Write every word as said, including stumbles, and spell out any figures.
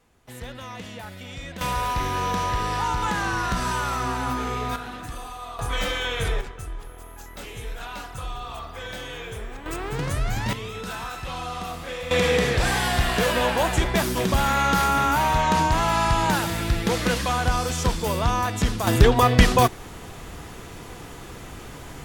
Cena e aqui eu não vou te perturbar. Vou preparar o chocolate, fazer uma pipoca.